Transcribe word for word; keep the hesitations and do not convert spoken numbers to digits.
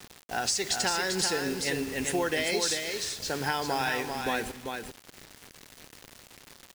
uh, six, uh, times, six times in, in, in, in four days. In four days. Somehow, Somehow my, my, my